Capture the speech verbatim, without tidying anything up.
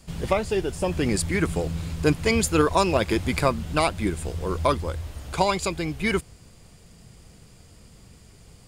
If I say that something is beautiful, then things that are unlike it become not beautiful or ugly. Calling something beautiful